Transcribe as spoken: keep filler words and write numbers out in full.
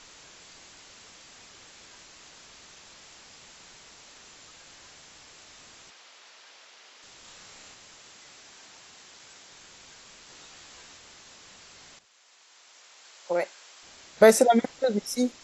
Ouais. Bah, c'est la même chose ici.